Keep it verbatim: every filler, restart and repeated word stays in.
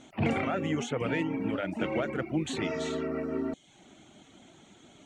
Ràdio Sabadell noranta-quatre punt sis.